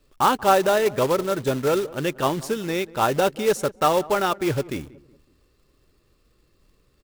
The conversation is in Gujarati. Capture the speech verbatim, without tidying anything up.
આ કાયદાએ ગવર્નર જનરલ અને કાઉન્સિલને કાયદાકીય સત્તાઓ પણ આપી હતી.